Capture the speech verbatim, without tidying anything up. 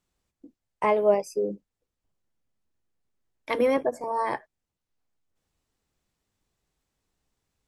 algo así. A mí me pasaba,